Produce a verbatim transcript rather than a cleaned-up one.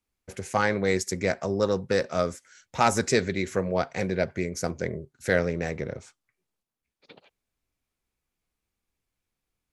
have to find ways to get a little bit of positivity from what ended up being something fairly negative.